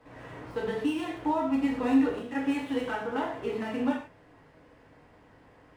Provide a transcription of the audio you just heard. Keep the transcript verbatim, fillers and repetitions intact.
So the serial port which is going to interface to the controller is nothing but